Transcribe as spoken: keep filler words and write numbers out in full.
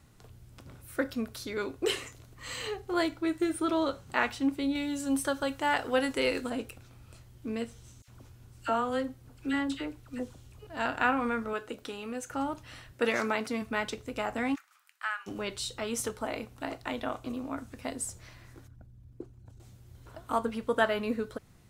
freaking cute. Like with his little action figures and stuff like that. What did they like? Mythology Magic? Myth I, I don't remember what the game is called, but it reminds me of Magic the Gathering, um, which I used to play, but I don't anymore because all the people that I knew who played